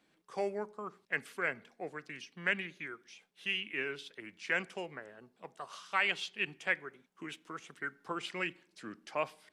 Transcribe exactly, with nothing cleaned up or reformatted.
co-worker, and friend over these many years. He is a gentle man of the highest integrity who has persevered personally through tough